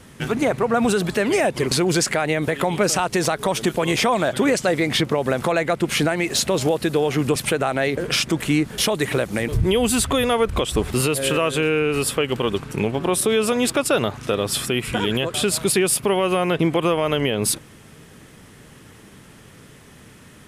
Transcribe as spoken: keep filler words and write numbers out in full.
Nie, problemu ze zbytem nie, tylko z uzyskaniem rekompensaty za koszty poniesione. Tu jest największy problem. Kolega tu przynajmniej sto złotych dołożył do sprzedanej sztuki trzody chlebnej. Nie uzyskuje nawet kosztów ze sprzedaży ze swojego produktu. No po prostu jest za niska cena teraz w tej chwili, nie? Wszystko jest sprowadzane, importowane mięso.